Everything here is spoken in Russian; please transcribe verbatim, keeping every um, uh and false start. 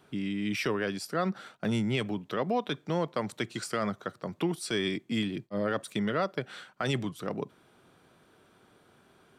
и еще в ряде стран они не будут работать, но там в таких странах, как там Турция или Арабские Эмираты, они будут работать.